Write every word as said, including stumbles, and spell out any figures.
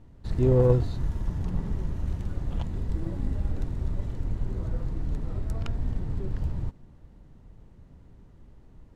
Skills.